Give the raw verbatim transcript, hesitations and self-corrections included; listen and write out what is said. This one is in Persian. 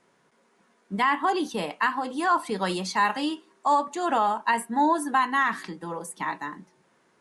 در حالی که اهالی آفریقای شرقی آبجو را از موز و نخل درست کردند.